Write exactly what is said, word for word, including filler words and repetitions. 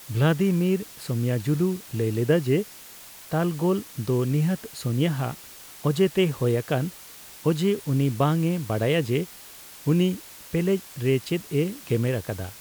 Vladimir ᱥᱳᱢᱟᱭᱟᱡᱩᱞᱩ ᱞᱟᱹᱭ ᱞᱮᱫᱟ ᱡᱮ ᱛᱟᱞᱜᱳᱞ ᱫᱚ ᱱᱤᱦᱟᱹᱛ ᱥᱳᱱᱤᱭᱟᱜ ᱚᱡᱮᱛᱮ ᱦᱳᱭ ᱟᱠᱟᱱ, ᱚᱡᱮ ᱩᱱᱤ ᱵᱟᱝ ᱮ ᱵᱟᱰᱟᱭᱟ ᱡᱮ ᱩᱱᱤ ᱯᱮᱞᱮᱡ ᱨᱮ ᱪᱮᱫ ᱮ ᱜᱮᱢᱮᱨ ᱟᱠᱟᱫᱟ ᱾